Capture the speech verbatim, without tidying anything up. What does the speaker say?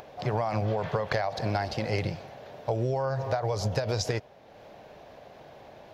Iran war broke out in nineteen eighty, a war that was devastating.